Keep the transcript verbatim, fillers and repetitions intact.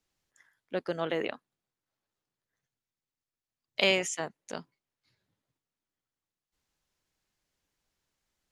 lo que uno le dio. Exacto.